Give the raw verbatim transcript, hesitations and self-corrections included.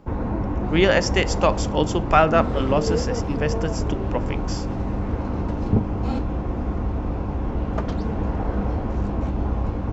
Real estate stocks also piled up on losses as investors took profits.